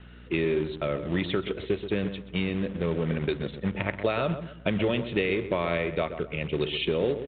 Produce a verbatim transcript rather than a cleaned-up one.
is a research assistant in the Women in Business Impact Lab. I'm joined today by Doctor Angela Schill.